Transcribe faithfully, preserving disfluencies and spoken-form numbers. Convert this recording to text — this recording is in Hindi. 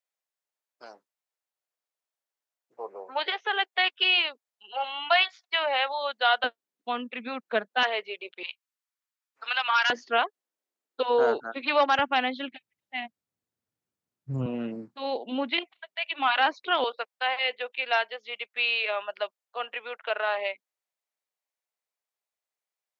हाँ, बोलो। मुझे ऐसा लगता है कि मुंबई जो है वो ज्यादा कंट्रीब्यूट करता है जीडीपी, मतलब महाराष्ट्र। हाँ, तो हाँ। क्योंकि वो हमारा फाइनेंशियल कैपिटल है, हुँ, तो मुझे ऐसा लगता है कि महाराष्ट्र हो सकता है जो कि लार्जेस्ट जीडीपी मतलब कंट्रीब्यूट कर रहा है।